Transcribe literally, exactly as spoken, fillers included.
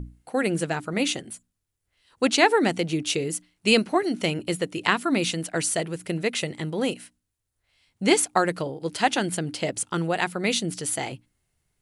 recordings of affirmations. Whichever method you choose, the important thing is that the affirmations are said with conviction and belief. This article will touch on some tips on what affirmations to say,